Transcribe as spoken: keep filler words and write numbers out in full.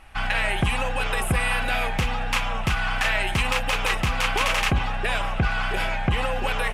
Hey, you know what they saying though? Hey, you know what they, woo, yeah, yeah, you know what they